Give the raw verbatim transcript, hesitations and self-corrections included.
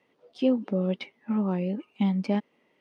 Gilbert, Roy, and Daniel